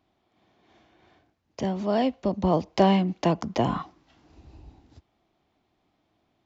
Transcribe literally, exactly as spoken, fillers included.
давай поболтаем тогда